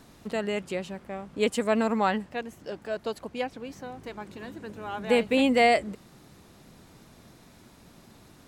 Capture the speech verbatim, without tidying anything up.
Alergie, așa că e ceva normal. Credeți că toți copiii ar trebui să se vaccineze pentru a avea Depinde... efect?